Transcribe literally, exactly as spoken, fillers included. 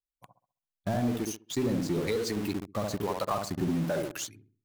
Äänitys Silensio Helsinki kaksituhattakaksikymmentäyksi.